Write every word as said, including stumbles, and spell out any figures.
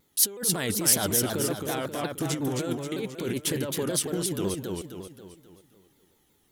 चढ माहिती सादर करप टाळपाक तुजी वळख एक परिच्छेदा परस उणी दवर।